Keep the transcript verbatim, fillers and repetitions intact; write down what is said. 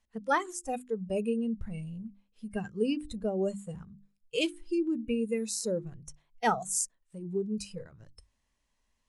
At last, after begging and praying, he got leave to go with them, if he would be their servant, else they wouldn't hear of it.